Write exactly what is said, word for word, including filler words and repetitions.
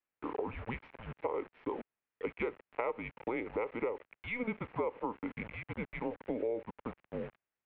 Are you wasting your time? So, again, have a plan, map it out. Even if it's not perfect, and even if you don't know all the principles,